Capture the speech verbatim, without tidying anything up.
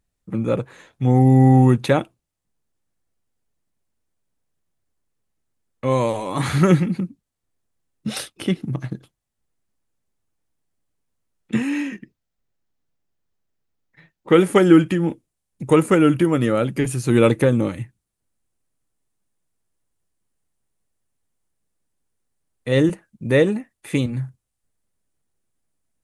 Pensar mucha. Oh, qué mal. ¿Cuál fue el último? ¿Cuál fue el último animal que se subió al arca del Noé? El delfín.